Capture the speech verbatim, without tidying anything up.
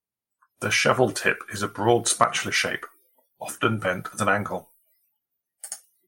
The shovel tip is a broad spatula shape, often bent at an angle.